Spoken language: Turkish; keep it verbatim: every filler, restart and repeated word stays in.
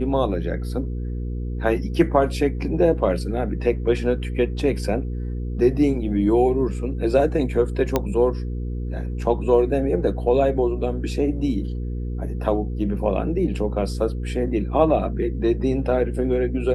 mi alacaksın? Yani iki part şeklinde yaparsın abi. Tek başına tüketeceksen dediğin gibi yoğurursun. E zaten köfte çok zor, yani çok zor demeyeyim de kolay bozulan bir şey değil. Hani tavuk gibi falan değil. Çok hassas bir şey değil. Al abi, dediğin tarife göre güzel